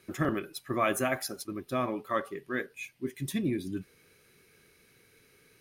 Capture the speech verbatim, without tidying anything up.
terminus provides access to the Macdonald-Cartier Bridge, which continues into